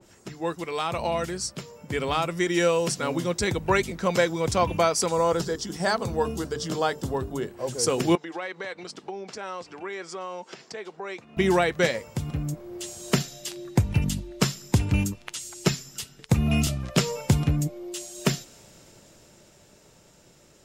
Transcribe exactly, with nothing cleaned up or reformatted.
You work with a lot of artists, did a lot of videos. Now we're gonna take a break and come back. We're gonna talk about some of the artists that you haven't worked with that you like to work with. Okay. So we'll be right back, Mister Boomtowns, The Red Zone. Take a break, be right back.